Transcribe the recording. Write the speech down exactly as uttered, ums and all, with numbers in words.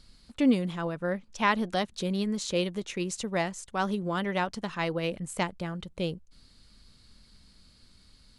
Afternoon, however, Tad had left Jenny in the shade of the trees to rest while he wandered out to the highway and sat down to think.